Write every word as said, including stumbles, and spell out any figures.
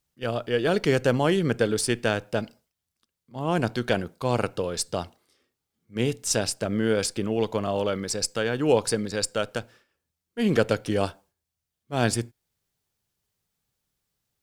Ja, ja jälkikäteen mä oon ihmetellyt sitä, että mä oon aina tykännyt kartoista, metsästä myöskin, ulkona olemisesta ja juoksemisesta, että minkä takia mä en sit